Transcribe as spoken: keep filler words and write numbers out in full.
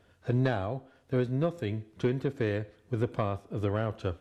and now there is nothing to interfere with the path of the router.